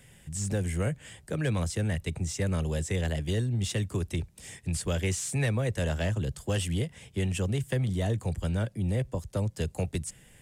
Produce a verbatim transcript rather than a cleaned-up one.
dix-neuf juin, comme le mentionne la technicienne en loisirs à la ville, Michel Côté. Une soirée cinéma est à l'horaire le trois juillet et une journée familiale comprenant une importante compétition